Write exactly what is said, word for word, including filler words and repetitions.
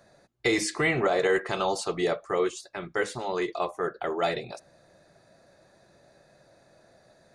A screenwriter can also be approached and personally offered a writing assignment.